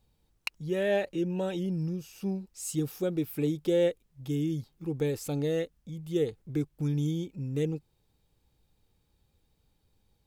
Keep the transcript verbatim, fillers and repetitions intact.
Yɛ ema inusu sie fuɛ be flɛi kɛ gei irobɛ sangɛ idiɛ be kwini nɛnu